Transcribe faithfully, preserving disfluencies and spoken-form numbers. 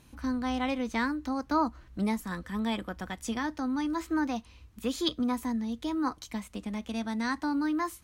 考えられるじゃん等々皆さん考えることが違うと思いますので、ぜひ皆さんの意見も聞かせていただければなと思います。